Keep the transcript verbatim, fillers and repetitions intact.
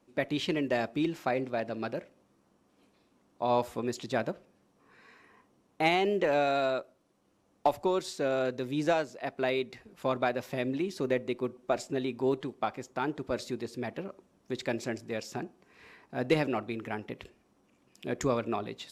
petition and the appeal filed by the mother of uh, Mister Jadhav. And uh, of course, uh, the visas applied for by the family so that they could personally go to Pakistan to pursue this matter, which concerns their son. Uh, they have not been granted, uh, to our knowledge.